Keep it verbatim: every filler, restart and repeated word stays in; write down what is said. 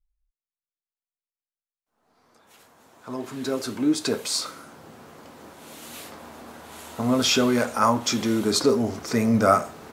Hello from Delta Blues Tips. I'm going to show you how to do this little thing that